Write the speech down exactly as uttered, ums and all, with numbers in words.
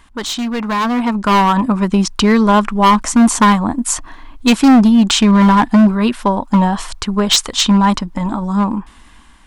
but she would rather have gone over these dear-loved walks in silence, if indeed she were not ungrateful enough to wish that she might have been alone.